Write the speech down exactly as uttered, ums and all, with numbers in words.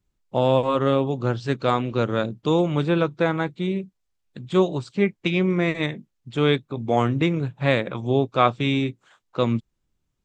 और वो घर से काम कर रहा है, तो मुझे लगता है ना कि जो उसकी टीम में जो एक बॉन्डिंग है वो काफी कम